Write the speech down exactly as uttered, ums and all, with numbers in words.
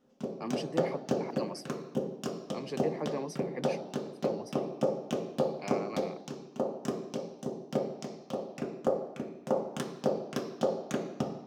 انا مش هديها حق- حاجه مصري. انا مش هديها حاجه مصري، ما بحبش افلام مصري. آه، انا